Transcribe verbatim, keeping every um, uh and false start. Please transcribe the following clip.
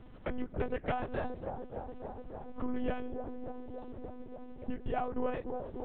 อยู่ราชการและคุยยันหยุดยาวด้วย